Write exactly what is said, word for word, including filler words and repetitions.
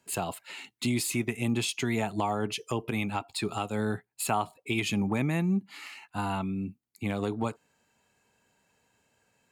itself. Do you see the industry at large opening up to other South Asian women? Um, you know, like what?